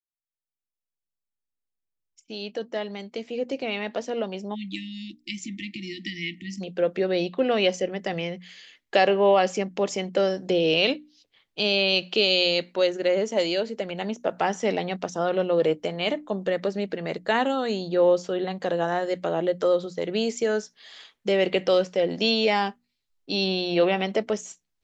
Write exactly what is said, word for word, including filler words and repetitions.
Sí, totalmente. Fíjate que a mí me pasa lo mismo. Yo he siempre querido tener pues mi propio vehículo y hacerme también cargo al cien por ciento de él. Eh, que pues gracias a Dios y también a mis papás el año pasado lo logré tener. Compré pues mi primer carro y yo soy la encargada de pagarle todos sus servicios, de ver que todo esté al día y obviamente pues